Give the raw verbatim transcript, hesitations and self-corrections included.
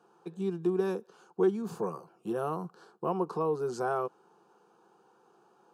you to do that? Where you from, you know? But I'm going to close this out.